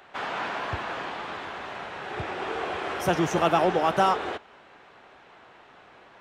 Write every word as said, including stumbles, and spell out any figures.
Ça joue sur Alvaro Morata.